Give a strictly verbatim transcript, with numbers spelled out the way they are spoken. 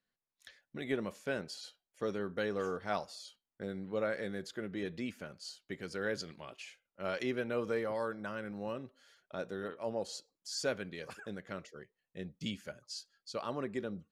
I'm going to get him a fence for their Baylor house. And what I, and it's going to be a defense because there isn't much, uh, even though they are nine and one, uh, they're almost seventieth in the country in defense. So I'm going to get them